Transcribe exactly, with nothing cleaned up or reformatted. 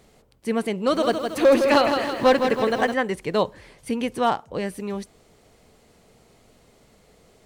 すいません、喉が調子が悪くてこんな感じなんですけど、先月はお休みをして